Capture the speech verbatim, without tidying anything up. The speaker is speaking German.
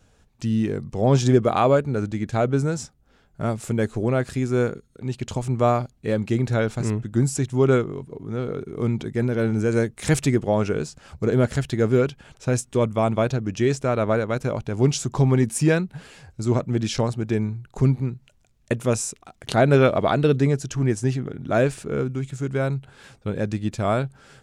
die Branche, die wir bearbeiten, also Digitalbusiness, ja, von der Corona-Krise nicht getroffen war, eher im Gegenteil fast mhm. begünstigt wurde, ne, und generell eine sehr, sehr kräftige Branche ist oder immer kräftiger wird. Das heißt, dort waren weiter Budgets da, da war weiter auch der Wunsch zu kommunizieren. So hatten wir die Chance, mit den Kunden etwas kleinere, aber andere Dinge zu tun, die jetzt nicht live äh, durchgeführt werden, sondern eher digital.